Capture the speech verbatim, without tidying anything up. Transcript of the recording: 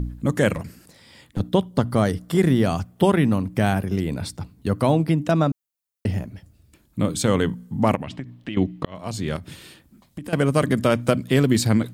No kerro. No totta kai kirjaa Torinon kääriliinasta, joka onkin tämän aiheemme. No se oli varmasti tiukkaa asiaa. Pitää vielä tarkentaa, että Elvishän